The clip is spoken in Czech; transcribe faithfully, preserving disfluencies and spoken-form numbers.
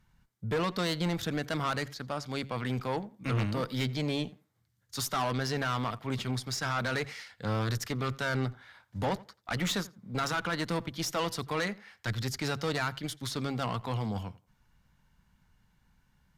Bylo to jediným předmětem hádek třeba s mojí Pavlínkou, bylo mm-hmm. to jediný, co stálo mezi náma a kvůli čemu jsme se hádali. Vždycky byl ten bod, ať už se na základě toho pití stalo cokoliv, tak vždycky za to nějakým způsobem ten alkohol mohl.